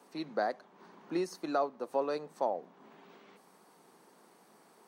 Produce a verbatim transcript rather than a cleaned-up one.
feedback, please fill out the following form.